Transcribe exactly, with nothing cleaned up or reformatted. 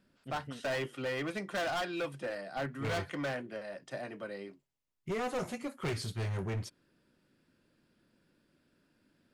back safely. It was incredible. I loved it. I'd yeah. recommend it to anybody. Yeah, I don't think of Grease as being a winter